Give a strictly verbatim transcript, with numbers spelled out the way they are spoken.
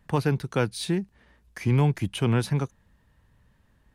퍼센트까지 귀농 귀촌을 생각